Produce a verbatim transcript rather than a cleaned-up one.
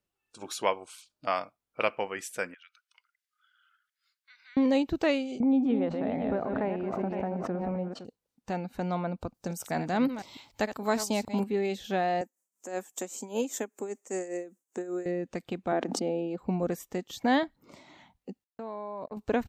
dwóch sławów na rapowej scenie, że tak powiem. No i tutaj nie dziwię się, jakby okej, okay, jestem w stanie zrozumieć ten fenomen pod tym względem. Tak właśnie jak mówiłeś, że te wcześniejsze płyty były takie bardziej humorystyczne, to wbrew